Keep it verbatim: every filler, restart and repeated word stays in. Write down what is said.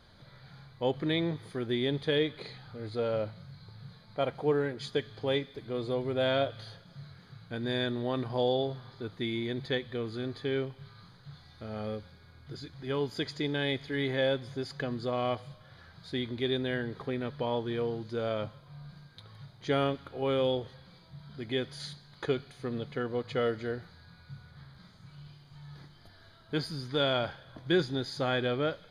opening for the intake. There's a about a quarter inch thick plate that goes over that, and then one hole that the intake goes into. Uh, this, the old sixteen ninety-three heads, this comes off so you can get in there and clean up all the old uh, junk, oil that gets cooked from the turbocharger. This is the business side of it.